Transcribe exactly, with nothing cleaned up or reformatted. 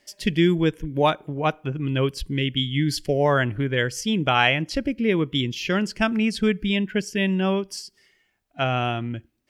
to do with what, what the notes may be used for and who they're seen by. And typically it would be insurance companies who would be interested in notes. Um,